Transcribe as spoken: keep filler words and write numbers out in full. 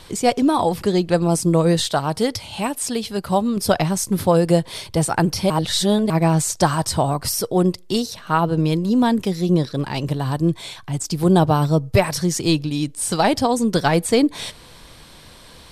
Ist ja immer aufgeregt, wenn was Neues startet. Herzlich willkommen zur ersten Folge des Antenne Star Talks. Und ich habe mir niemand Geringeren eingeladen als die wunderbare Beatrice Egli. zweitausenddreizehn